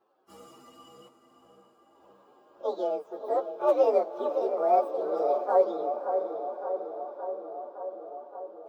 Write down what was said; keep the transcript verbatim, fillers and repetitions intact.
Hey guys, what's up? I heard a few people asking me like, how do you, how do you, how do you, how do you